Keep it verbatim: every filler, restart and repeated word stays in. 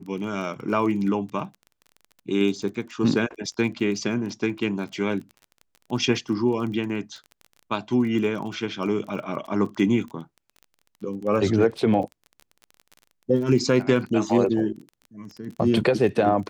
bonheur là où ils ne l'ont pas. Et c'est quelque chose, c'est un instinct qui est, c'est un instinct qui est naturel. On cherche toujours un bien-être. Partout où il est, on cherche à, le, à, à, à l'obtenir, quoi. Donc voilà. Exactement. Que... Bon, allez, ça a été un plaisir. De... Ça a été en tout cas, ça a été un